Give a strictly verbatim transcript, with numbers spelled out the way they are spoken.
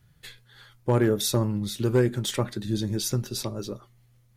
Body of songs LeVay constructed using his synthesizer.